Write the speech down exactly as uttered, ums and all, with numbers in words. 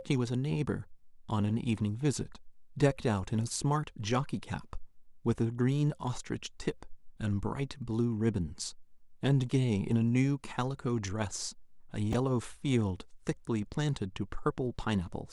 He was a neighbor on an evening visit, decked out in a smart jockey cap with a green ostrich tip and bright blue ribbons, and gay in a new calico dress, a yellow field thickly planted to purple pineapples.